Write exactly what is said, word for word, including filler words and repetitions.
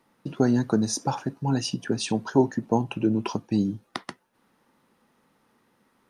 Les citoyens connaissent parfaitement la situation préoccupante de notre pays.